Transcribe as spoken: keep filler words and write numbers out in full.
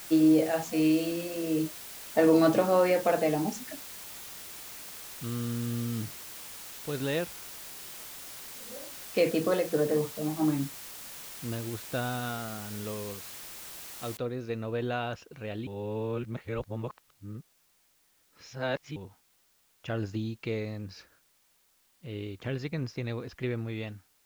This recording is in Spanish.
Y así, ¿algún otro hobby aparte de la música? Mm, pues leer. ¿Qué tipo de lectura te gusta más o menos? Me gustan los autores de novelas realistas. O el mejero bombo. Charles Dickens. Eh, Charles Dickens tiene, escribe muy bien.